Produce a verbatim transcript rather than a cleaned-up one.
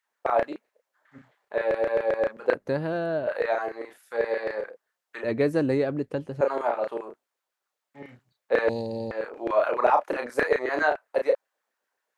عادي. آه بدأتها يعني في في الأجازة اللي هي قبل التالتة ثانوي على طول. إمم. آآ و ولعبت الأجزاء يعني أنا أدي